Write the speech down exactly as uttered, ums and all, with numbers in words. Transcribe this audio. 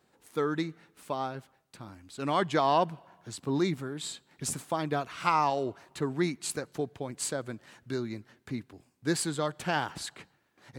thirty-five times. And our job as believers is to find out how to reach that four point seven billion people. This is our task.